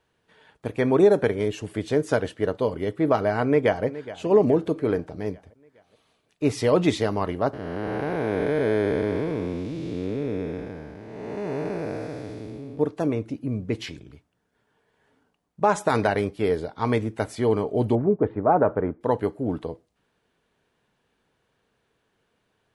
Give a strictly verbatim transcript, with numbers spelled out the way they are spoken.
Perché morire per insufficienza respiratoria equivale a annegare solo molto più lentamente. E se oggi siamo arrivati... comportamenti imbecilli. Basta andare in chiesa, a meditazione o dovunque si vada per il proprio culto.